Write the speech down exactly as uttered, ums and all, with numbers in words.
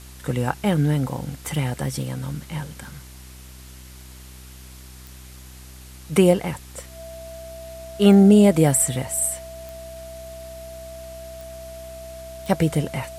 skulle jag ännu en gång träda genom elden. Del ett. In medias res. Kapitel ett.